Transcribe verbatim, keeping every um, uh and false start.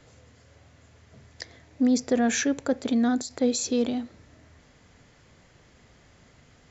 мистер ошибка тринадцатая серия